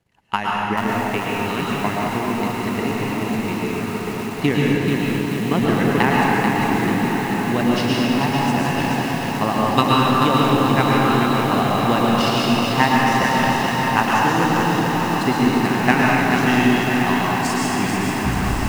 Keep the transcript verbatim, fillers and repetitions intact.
I read a nice article today. Dear mother asked me what she had said. 好了，妈妈要我干嘛 ？What she had said. 她说的，这些答案是。